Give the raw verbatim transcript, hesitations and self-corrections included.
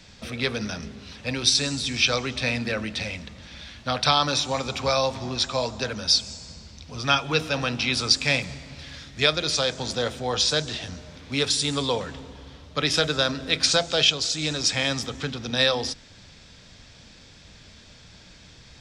forgiven them, and whose sins you shall retain, they are retained. Now Thomas, one of the twelve, who is called Didymus, was not with them when Jesus came. The other disciples therefore said to him, We have seen the Lord. But he said to them, Except I shall see in his hands the print of the nails,